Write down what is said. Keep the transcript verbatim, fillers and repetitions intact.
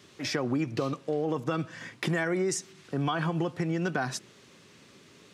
Show we've done all of them. Canary is, in my humble opinion, the best.